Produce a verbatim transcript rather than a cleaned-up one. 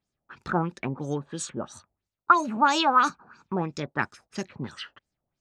trank ein großes Loch. »Auweia«, meint der Dachs zerknirscht.